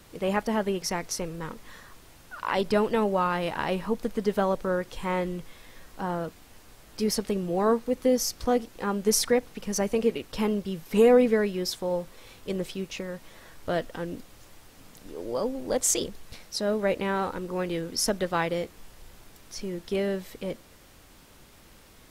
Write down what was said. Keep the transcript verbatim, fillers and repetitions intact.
They have to have the exact same amount. I don't know why. I hope that the developer can uh, do something more with this plug, um, this script, because I think it, it can be very, very useful in the future. But um, well, let's see. So right now, I'm going to subdivide it to give it